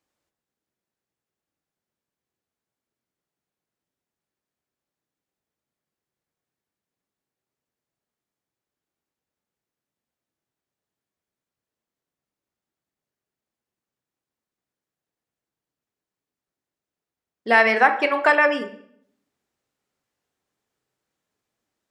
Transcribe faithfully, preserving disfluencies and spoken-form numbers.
La verdad es que nunca la vi.